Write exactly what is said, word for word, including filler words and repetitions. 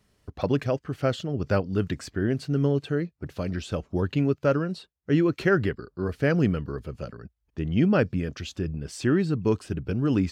A public health professional without lived experience in the military, but find yourself working with veterans? Are you a caregiver or a family member of a veteran? Then you might be interested in a series of books that have been released